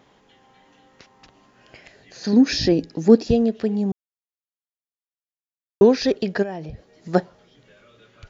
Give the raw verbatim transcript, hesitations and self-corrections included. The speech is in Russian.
слушай вот я не понимаю тоже играли в